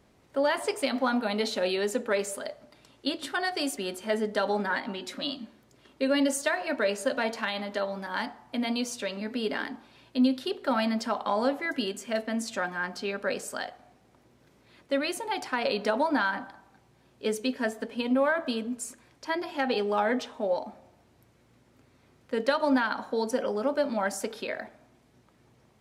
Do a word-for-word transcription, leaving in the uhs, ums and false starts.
The last example I'm going to show you is a bracelet. Each one of these beads has a double knot in between. You're going to start your bracelet by tying a double knot, and then you string your bead on. And you keep going until all of your beads have been strung onto your bracelet. The reason I tie a double knot is because the Pandora beads tend to have a large hole. The double knot holds it a little bit more secure.